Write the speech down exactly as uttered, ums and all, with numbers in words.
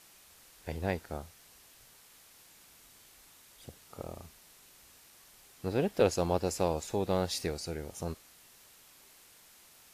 あ、いないか。そっか。それやったらさ、またさ、相談してよ、それは。そん